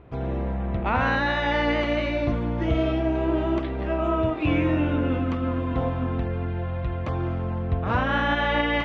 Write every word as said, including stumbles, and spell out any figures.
I think of you. I